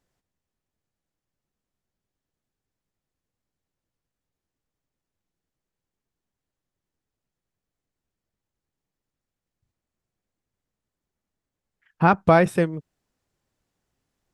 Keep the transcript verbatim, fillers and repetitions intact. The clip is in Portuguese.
Rapaz, você